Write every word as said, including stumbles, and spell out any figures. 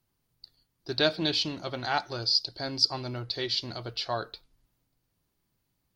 The definition of an atlas depends on the notation of a chart.